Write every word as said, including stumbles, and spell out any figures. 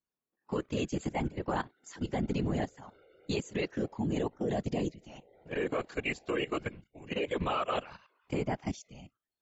곧 대제사장들과 서기관들이 모여서 예수를 그 공회로 끌어들여 이르되 내가 그리스도이거든 우리에게 말하라. 대답하시되